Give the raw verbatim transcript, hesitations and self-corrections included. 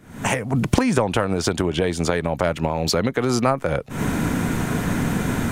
Hey, please don't turn this into a Jason Satan on Patrick Mahomes segment, because this is not that.